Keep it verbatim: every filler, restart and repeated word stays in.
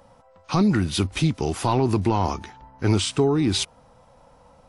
Hundreds of people follow the blog, and the story is